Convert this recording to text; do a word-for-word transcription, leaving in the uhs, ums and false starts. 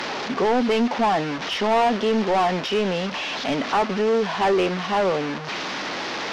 Goh Beng Kwan, Chua Gim Guan Jimmy, and Abdul Halim Harun.